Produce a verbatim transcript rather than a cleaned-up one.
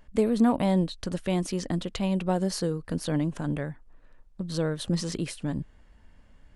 "There is no end to the fancies entertained by the Sioux concerning thunder," observes Missus Eastman.